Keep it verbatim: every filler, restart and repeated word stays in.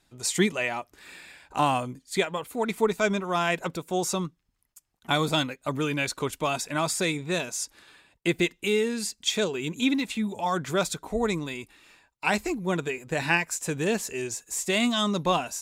the street layout. Um, so yeah, about forty, forty-five minute ride up to Folsom. I was on a really nice coach bus, and I'll say this, if it is chilly, and even if you are dressed accordingly, I think one of the, the hacks to this is staying on the bus